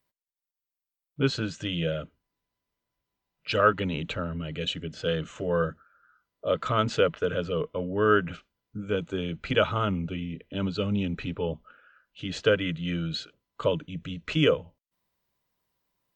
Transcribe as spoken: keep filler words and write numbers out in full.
This is the uh, jargony term, I guess you could say, for a concept that has a, a word that the Pirahan, the Amazonian people he studied, use called Ibipio.